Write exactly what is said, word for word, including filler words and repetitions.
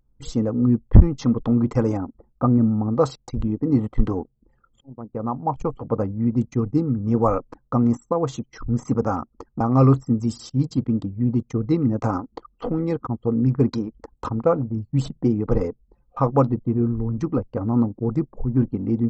신의 무 편침부 동기 태량 강연 만다시 특유 변이를 튼도 송방자나 마초서보다 유디 조딘 미니월 강인 싸워식 중시보다 망알로 신지 시지빙기 유디 조딘 미나타 통일 강소 미글기 탐달 유십 배 여벌에 학벌들이 론죽라 꺄나는 고디 보유기 내린